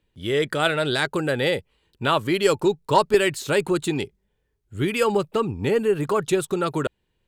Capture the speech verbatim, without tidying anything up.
ఏ కారణం లేకుండానే నా వీడియోకు కాపీరైట్ స్ట్రైక్ వచ్చింది. వీడియో మొత్తం నేనే రికార్డ్ చేసుకున్నా కూడా.